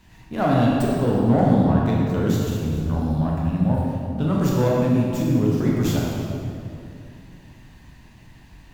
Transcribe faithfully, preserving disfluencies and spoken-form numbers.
You know, in a typical normal market, if there is such a thing as a normal market anymore, the numbers go up maybe two or three percent.